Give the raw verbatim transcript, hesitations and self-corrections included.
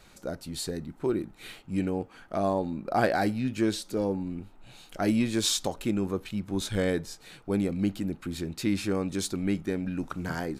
that you said you put in. You know, um, are, are you just um, are you just stalking over people's heads when you're making a presentation just to make them look nice?